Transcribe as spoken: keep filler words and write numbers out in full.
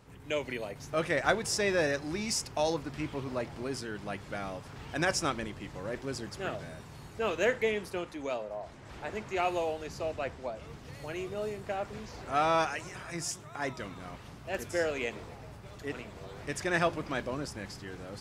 Nobody likes them. Okay, I would say that at least all of the people who like Blizzard like Valve. And that's not many people, right? Blizzard's no. pretty bad. No, their games don't do well at all. I think Diablo only sold like, what, twenty million copies? Uh, I, I don't know. That's it's, barely anything. It, it's going to help with my bonus next year, though.